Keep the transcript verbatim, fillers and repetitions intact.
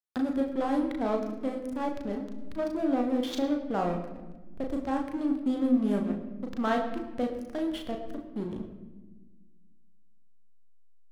and the deploying clouds of their excitement was no longer a shell of flowers, but a darkening gleaming nearness with mighty specks and steps of feeling.